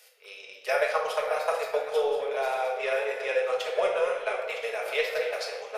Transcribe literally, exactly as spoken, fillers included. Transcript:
Y ya dejamos atrás hace poco la día de, día de Nochebuena, la primera fiesta y la segunda